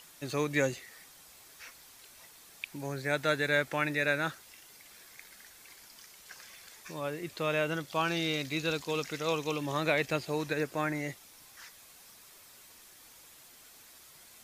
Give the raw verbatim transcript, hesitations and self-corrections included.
Saudi आज बहुत ज़्यादा जरा है पानी जरा है ना और इतो वाले पानी डीजल को पेट्रोल को महंगा इतना सऊदी पानी है।